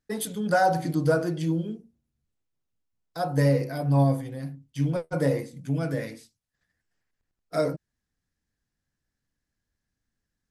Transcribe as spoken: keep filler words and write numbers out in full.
Depende de um dado, que do dado é de um a dez, a nove, né? De um a dez, de um a dez. Ah,